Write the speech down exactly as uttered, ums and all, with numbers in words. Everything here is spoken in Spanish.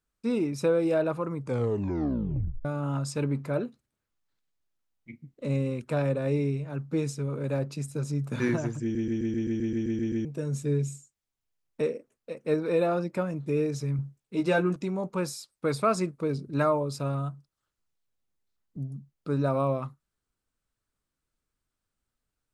Sí, se veía la formita cervical, eh, caer ahí al piso, era chistosito. Sí, sí, sí. Entonces, eh, eh, es- era básicamente ese. Y ya el último, pues, pues fácil, pues la osa, pues la baba.